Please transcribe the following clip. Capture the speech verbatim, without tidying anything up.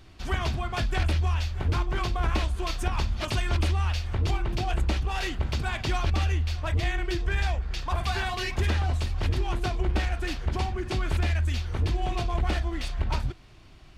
Round boy, my death spot. I built my house on top of Salem's lot. One porch, bloody, backyard money, like Enemyville. My family kills. Force of humanity drove me to insanity. Through all of my rivalries, I